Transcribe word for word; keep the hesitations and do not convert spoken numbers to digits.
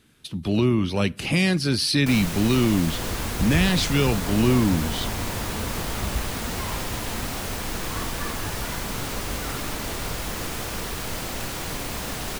blues, like Kansas City blues, Nashville blues.